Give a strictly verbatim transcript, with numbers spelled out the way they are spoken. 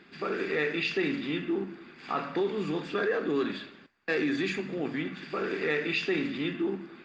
é, estendido a todos os outros vereadores. É, existe um convite é, estendido